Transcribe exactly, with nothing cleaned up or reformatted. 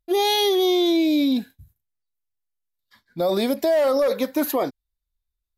Now leave it there. Look, get this one.